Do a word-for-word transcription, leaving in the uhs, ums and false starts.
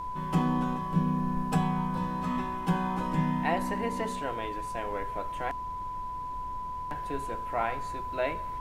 As his instrument is the same way for track to supply supply